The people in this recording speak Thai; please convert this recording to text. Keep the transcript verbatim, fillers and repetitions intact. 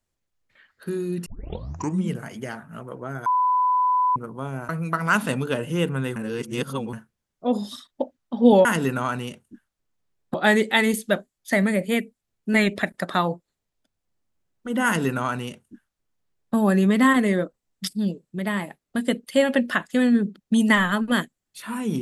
คือก็มีหลายอย่างนะแบบว่าแบบว่าบางบางร้านใส่มะเขือเทศมันเลยเลยเยอะของโอ้โอ้โหได้เลยเนาะอันนี้อันนี้อันนี้แบบใส่มะเขือเทศในผัดกะเพราไม่ได้เลยเนาะอันนี้โอ้อันนี้ไม่ได้เลยแบบอื้อหือไม่ได้อะมะเขือเทศมันเป็นผักที่มันมีน้ำอ่ะใช่